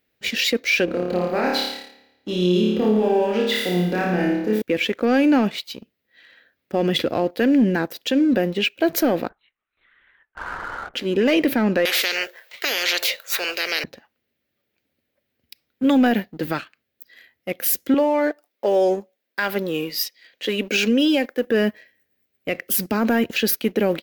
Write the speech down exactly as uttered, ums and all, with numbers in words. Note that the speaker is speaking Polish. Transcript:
Musisz się przygotować i położyć fundamenty w pierwszej kolejności. Pomyśl o tym, nad czym będziesz pracować. Czyli lay the foundation, położyć fundamenty. Numer dwa. Explore all avenues, czyli brzmi jak gdyby, jak zbadaj wszystkie drogi.